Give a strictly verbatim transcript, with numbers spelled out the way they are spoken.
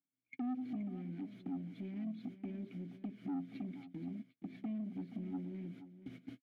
Since you were absent, James appeared with different symptoms. The same was no way.